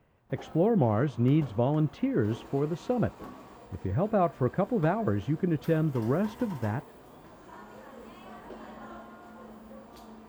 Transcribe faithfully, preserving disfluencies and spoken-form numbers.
Explore Mars needs volunteers for the summit. If you help out for a couple of hours, you can attend the rest of that